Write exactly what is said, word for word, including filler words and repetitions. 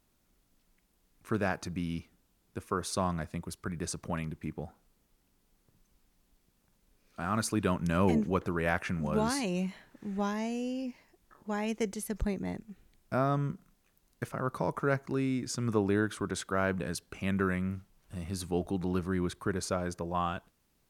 for that to be the first song, I think was pretty disappointing to people. I honestly don't know and what the reaction was. Why? Why? Why the disappointment? Um, if I recall correctly, some of the lyrics were described as pandering. His vocal delivery was criticized a lot.